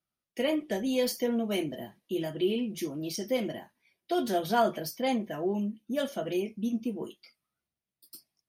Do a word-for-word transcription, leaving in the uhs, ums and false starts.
Trenta dies té el novembre, i l'abril, juny i setembre; tots els altres trenta-un, i el febrer, vint-i-vuit.